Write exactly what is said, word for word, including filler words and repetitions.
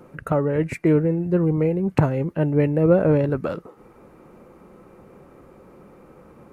coverage during the remaining time and whenever available.